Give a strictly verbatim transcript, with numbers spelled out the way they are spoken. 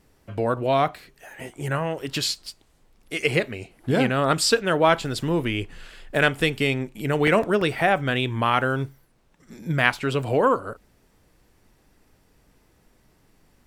boardwalk, you know, it just, it, it hit me. Yeah. You know, I'm sitting there watching this movie and I'm thinking, you know, we don't really have many modern masters of horror.